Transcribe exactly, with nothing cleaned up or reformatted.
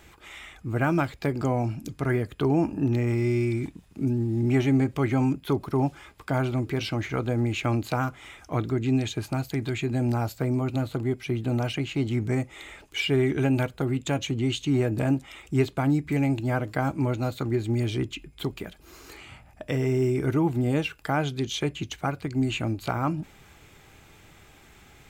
W ramach tego projektu mierzymy poziom cukru w każdą pierwszą środę miesiąca od godziny szesnastej do siedemnastej. Można sobie przyjść do naszej siedziby przy Lenartowicza trzydzieści jeden. Jest pani pielęgniarka, można sobie zmierzyć cukier. Również każdy trzeci czwartek miesiąca